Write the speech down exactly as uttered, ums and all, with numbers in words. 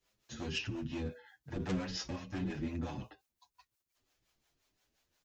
Zur Studie "The Birth of the Living God".